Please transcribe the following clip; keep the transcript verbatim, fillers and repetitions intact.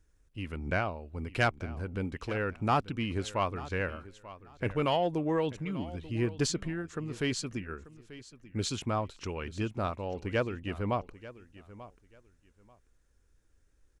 Even now, when the captain had been declared not to be his father's heir, and when all the world knew that he had disappeared from the face of the earth, Missus Mountjoy did not altogether give him up.